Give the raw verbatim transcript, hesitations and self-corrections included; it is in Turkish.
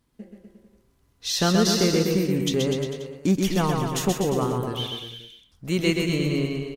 Şanı şerefi yüce, ikramı çok olandır. Dilediğini